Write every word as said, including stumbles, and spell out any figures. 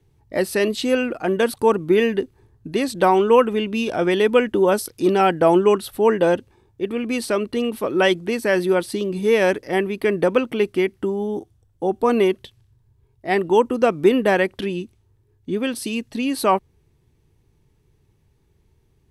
essential underscore build. This download will be available to us in our downloads folder. It will be something like this as you are seeing here, and we can double click it to open it and go to the bin directory. You will see three soft